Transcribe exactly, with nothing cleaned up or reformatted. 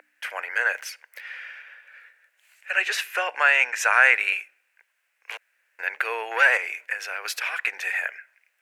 twenty minutes. And I just felt my anxiety and go away as I was talking to him.